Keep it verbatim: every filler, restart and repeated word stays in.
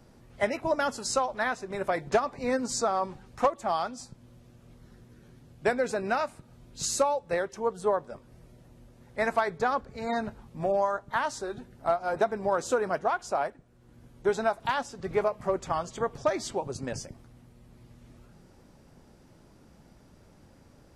And equal amounts of salt and acid mean if I dump in some protons, then there's enough salt there to absorb them. And if I dump in more acid, uh, uh, dump in more sodium hydroxide, there's enough acid to give up protons to replace what was missing.